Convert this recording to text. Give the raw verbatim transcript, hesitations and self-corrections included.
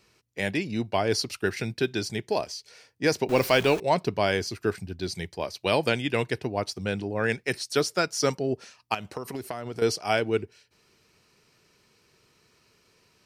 Andy, you buy a subscription to Disney Plus. Yes, but what if I don't want to buy a subscription to Disney Plus? Well, then you don't get to watch The Mandalorian. It's just that simple. I'm perfectly fine with this. I would